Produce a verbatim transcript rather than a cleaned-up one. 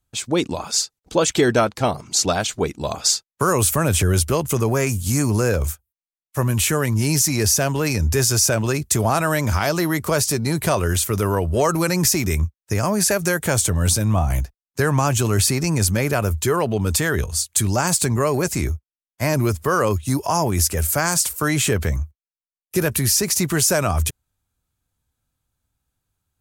weight loss. PlushCare.com slash weight loss. Burrow's furniture is built for the way you live. From ensuring easy assembly and disassembly to honoring highly requested new colors for their award-winning seating, they always have their customers in mind. Their modular seating is made out of durable materials to last and grow with you. And with Burrow, you always get fast, free shipping. Get up to sixty percent off